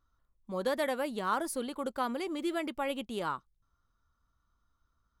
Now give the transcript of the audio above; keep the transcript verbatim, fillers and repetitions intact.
மொத தடவ யாரும் சொல்லிக் கொடுக்காமலே மிதிவண்டி பழகிட்டியா?